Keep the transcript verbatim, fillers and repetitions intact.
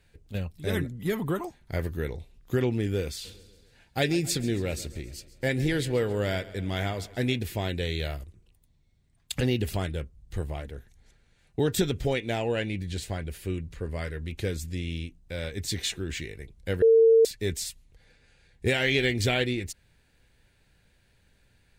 Yeah. You, got a, you have a griddle? I have a griddle. Griddle me this. I need some new recipes. And here's where we're at in my house. I need to find a, uh, I need to find a provider. We're to the point now where I need to just find a food provider because the, uh, it's excruciating. Every, it's, yeah, I get anxiety. It's,